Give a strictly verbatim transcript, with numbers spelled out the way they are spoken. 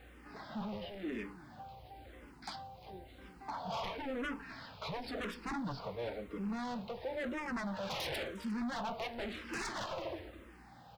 観測してるんですかね、本当に。まあ、どこがどうなのか自分には分かんないです。